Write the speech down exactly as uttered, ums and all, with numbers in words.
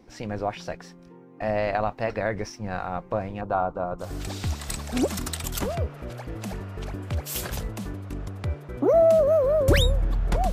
Sim, mas eu acho sexy. É, ela pega, ergue assim a, a bainha da... da, da...